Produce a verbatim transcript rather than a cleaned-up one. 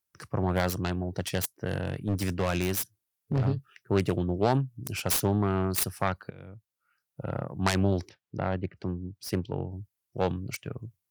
că promovează mai mult acest individualism, uh-huh. da? Că uite, un om își asumă să facă uh, mai mult, da? Decât un simplu om, nu știu,